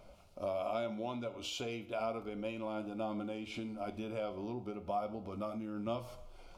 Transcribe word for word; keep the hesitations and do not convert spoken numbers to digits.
Uh, I am one that was saved out of a mainline denomination. I did have a little bit of Bible, but not near enough.